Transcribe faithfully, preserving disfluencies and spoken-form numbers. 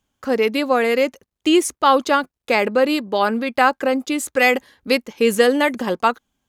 खरेदी वळेरेंत तीस पाउचां Cadbury Bournvita crunchy spread with hazelnut घालपाक